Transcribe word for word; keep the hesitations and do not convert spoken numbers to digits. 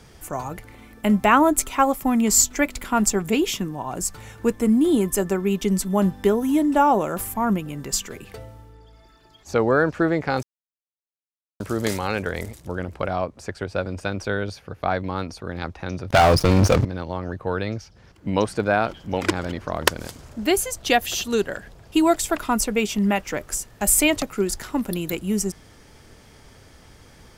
frog, and balance California's strict conservation laws with the needs of the region's one billion dollar farming industry. So we're improving conservation, improving monitoring. We're going to put out six or seven sensors for five months. We're going to have tens of thousands of minute-long recordings. Most of that won't have any frogs in it. This is Jeff Schluter. He works for Conservation Metrics, a Santa Cruz company that uses